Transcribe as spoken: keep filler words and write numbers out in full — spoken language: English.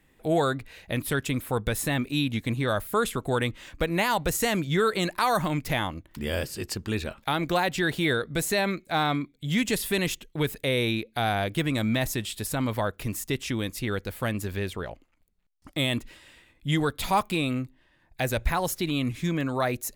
org and searching for Bassem Eid, you can hear our first recording. But now, Bassem, you're in our hometown. Yes, it's a pleasure. I'm glad you're here. Bassem, um, you just finished with a uh, giving a message to some of our constituents here at the Friends of Israel. And you were talking as a Palestinian human rights